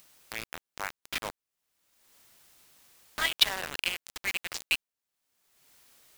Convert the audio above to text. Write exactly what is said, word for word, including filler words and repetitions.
Hi Joe, it's really good to speak.